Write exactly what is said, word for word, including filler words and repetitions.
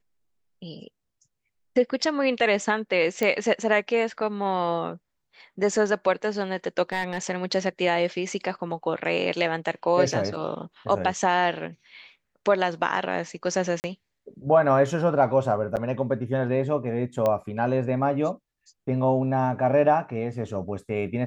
Y se escucha muy interesante. Se- se- ¿Será que es como de esos deportes donde te tocan hacer muchas actividades físicas como correr, levantar Esa cosas es, o, o eso es. pasar por las barras y cosas así? Bueno, eso es otra cosa, pero también hay competiciones de eso que de hecho a finales de mayo tengo una carrera que es eso, pues te tienes